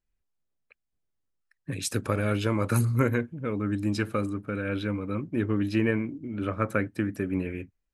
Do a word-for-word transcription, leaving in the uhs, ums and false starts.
Ya İşte para harcamadan, olabildiğince fazla para harcamadan yapabileceğin en rahat aktivite bir nevi.